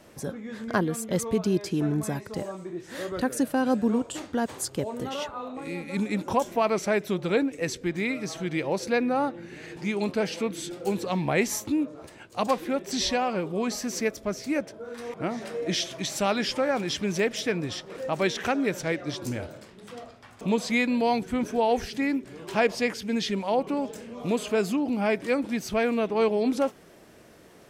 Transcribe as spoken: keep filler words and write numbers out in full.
Alles S P D-Themen, sagt er. Taxifahrer Bulut bleibt skeptisch. In, Im Kopf war das halt so drin, S P D ist für die Ausländer, die unterstützt uns am meisten. Aber vierzig Jahre, wo ist es jetzt passiert? Ja, ich, ich zahle Steuern, ich bin selbstständig, aber ich kann jetzt halt nicht mehr. Muss jeden Morgen fünf Uhr aufstehen, halb sechs bin ich im Auto, muss versuchen halt irgendwie zweihundert Euro Umsatz.